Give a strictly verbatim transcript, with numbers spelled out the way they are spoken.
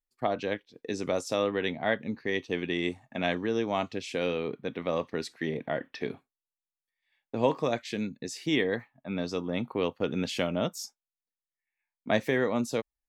project is about celebrating art and creativity, and I really want to show that developers create art too. The whole collection is here, and there's a link we'll put in the show notes. My favorite one so